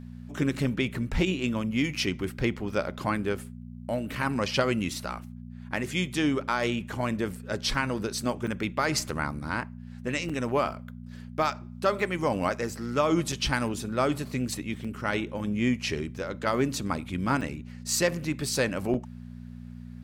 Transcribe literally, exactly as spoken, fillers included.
can, can be competing on YouTube with people that are kind of on camera showing you stuff. And if you do a kind of a channel that's not going to be based around that, then it ain't going to work. But don't get me wrong, right? There's loads of channels and loads of things that you can create on YouTube that are going to make you money. seventy percent of all